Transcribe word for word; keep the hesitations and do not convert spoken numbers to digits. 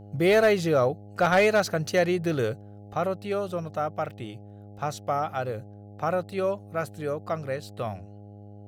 बे रायजोआव गाहाय राजखान्थियारि दोलो भारतीय जनता पार्टी (भाजपा) आरो भारतीय राष्ट्रीय कांग्रेस दं।